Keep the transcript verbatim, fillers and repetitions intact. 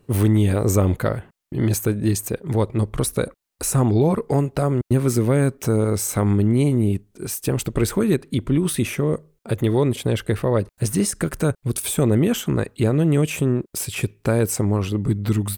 вне замка, место действия. Вот, но просто сам лор, он там не вызывает э, сомнений с тем, что происходит, и плюс еще от него начинаешь кайфовать. А здесь как-то вот все намешано, и оно не очень сочетается, может быть, друг с